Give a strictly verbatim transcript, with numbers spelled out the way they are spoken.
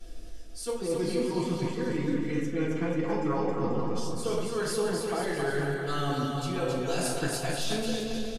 So, so, so if you social security, it's, it's kind of the ultra ultra lowest. So if you were a sole proprietor, um, do you have less protection